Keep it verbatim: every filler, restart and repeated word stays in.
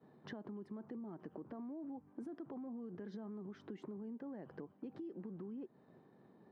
Вчатимуть математику та мову за допомогою державного штучного інтелекту, який будує